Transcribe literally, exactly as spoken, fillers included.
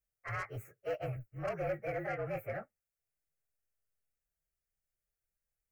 Ah, es, es, es Smoke, era el dragón ese, ¿no?